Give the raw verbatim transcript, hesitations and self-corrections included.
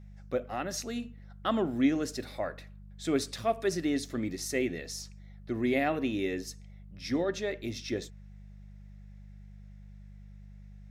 But honestly, I'm a realist at heart. So as tough as it is for me to say this, the reality is Georgia is just